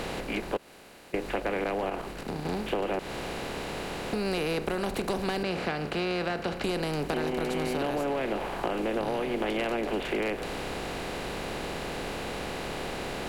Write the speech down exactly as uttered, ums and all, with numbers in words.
y sacar el agua uh-huh. sobrante. Eh, ¿Pronósticos manejan? ¿Qué datos tienen para las próximas horas? No muy bueno, al menos hoy y mañana inclusive